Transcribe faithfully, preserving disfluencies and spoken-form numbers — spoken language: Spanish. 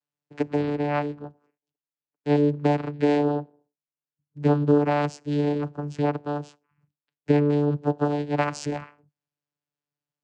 algo. El barrio de Honduras y los conciertos, tiene un poco de gracia.